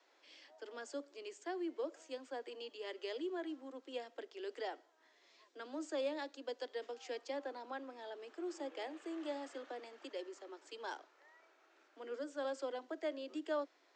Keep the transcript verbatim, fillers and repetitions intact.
termasuk jenis sawi box yang saat ini di harga lima ribu rupiah per kilogram. Namun sayang akibat terdampak cuaca, tanaman mengalami kerusakan sehingga hasil panen tidak bisa maksimal. Menurut salah seorang petani di kawasan